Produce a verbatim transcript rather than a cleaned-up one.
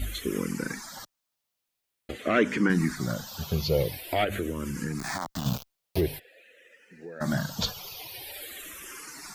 for one day. I commend you for that, because uh, I, for one, am happy with where I'm at.